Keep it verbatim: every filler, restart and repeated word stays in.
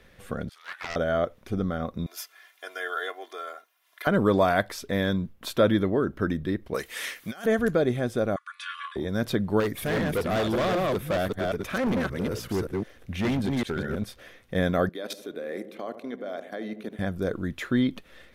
friends. They got out to the mountains and they were able to kind of relax and study the Word pretty deeply. Not everybody has that opportunity, and that's a great thing. But I love the fact that the timing of this with Gene's experience and our guest today talking about how you can have that retreat